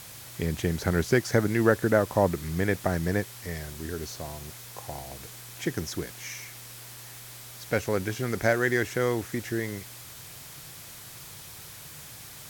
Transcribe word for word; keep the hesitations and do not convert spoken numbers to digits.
And James Hunter six have a new record out called Minute by Minute, and we heard a song called Chicken Switch. Special edition of the Pat Radio Show featuring